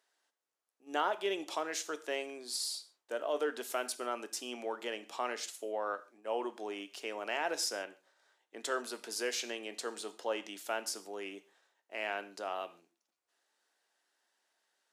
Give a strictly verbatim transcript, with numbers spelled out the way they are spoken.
not getting punished for things that other defensemen on the team were getting punished for, notably Calen Addison, in terms of positioning, in terms of play defensively, and um,